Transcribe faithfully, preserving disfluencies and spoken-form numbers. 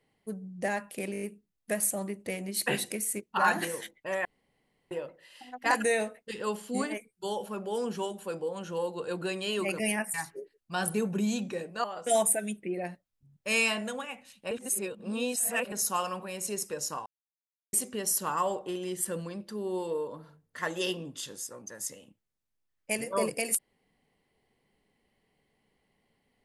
O daquele versão de tênis que eu esqueci Ah, lá. deu. É, deu. Ah, Cara, deu. eu fui, E bo- foi bom o jogo, foi bom o jogo. Eu ganhei o aí campeonato, ganhasse. mas deu briga. Nossa. Nossa, mentira. É, não é. É isso, isso é pessoal, eu não conhecia esse pessoal. Esse pessoal, eles são muito calientes, vamos dizer assim. Ele, ele, Entendeu? ele